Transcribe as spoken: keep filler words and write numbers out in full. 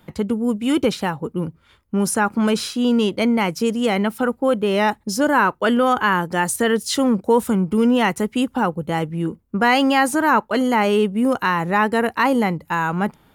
ta dubu biyu da sha hudu. Musa kuma shi ne ɗan Najeriya na farko da ya zura ƙwallo a gasar cin kofin duniya ta FIFA guda biyu, bayan ya zura ƙwallaye biyu a ragar Ireland a